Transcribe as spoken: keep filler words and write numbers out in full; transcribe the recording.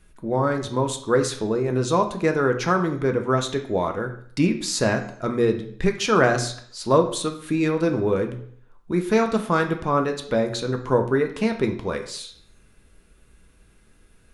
winds most gracefully and is altogether a charming bit of rustic water, deep set amid picturesque slopes of field and wood, we fail to find upon its banks an appropriate camping place.